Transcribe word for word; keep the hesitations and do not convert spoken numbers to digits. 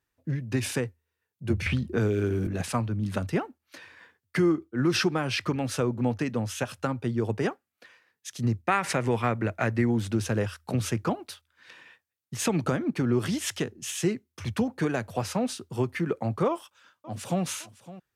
eu d'effet depuis euh, la fin deux mille vingt et un, que le chômage commence à augmenter dans certains pays européens, ce qui n'est pas favorable à des hausses de salaire conséquentes, il semble quand même que le risque, c'est plutôt que la croissance recule encore. En France,